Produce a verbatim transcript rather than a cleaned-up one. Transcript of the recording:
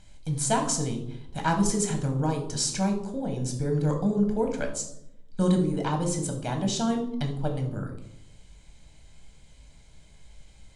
In Saxony, the abbesses had the right to strike coins bearing their own portraits, notably the abbesses of Gandersheim and Quedlinburg.